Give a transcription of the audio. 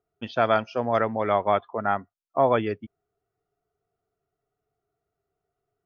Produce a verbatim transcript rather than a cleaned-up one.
میشوم شما را ملاقات کنم آقای دی.